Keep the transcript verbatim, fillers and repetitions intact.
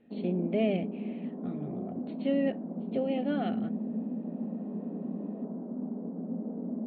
死んで、あの、父親父親が